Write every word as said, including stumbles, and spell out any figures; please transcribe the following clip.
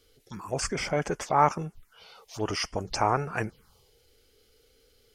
Ausgeschaltet waren, wurde spontan ein